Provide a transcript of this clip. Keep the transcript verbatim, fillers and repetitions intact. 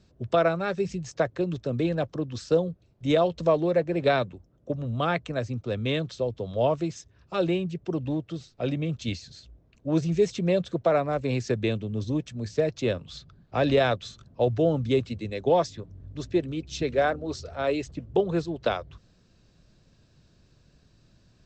O Paraná vem se destacando também na produção de alto valor agregado, como máquinas e implementos automóveis, além de produtos alimentícios. Os investimentos que o Paraná vem recebendo nos últimos sete anos, aliados ao bom ambiente de negócio, nos permite chegarmos a este bom resultado.